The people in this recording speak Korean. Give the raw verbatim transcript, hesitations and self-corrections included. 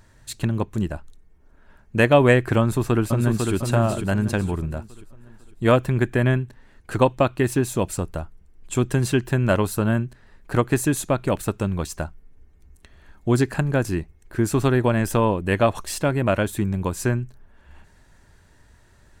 시키는 것뿐이다. 내가 왜 그런 소설을 썼는지조차 나는 잘 모른다. 여하튼 그때는 그것밖에 쓸 수 없었다. 좋든 싫든 나로서는 그렇게 쓸 수밖에 없었던 것이다. 오직 한 가지, 그 소설에 관해서 내가 확실하게 말할 수 있는 것은